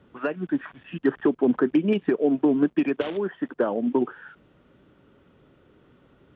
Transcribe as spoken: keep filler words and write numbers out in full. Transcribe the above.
За ниточку, сидя в теплом кабинете, он был на передовой всегда, он был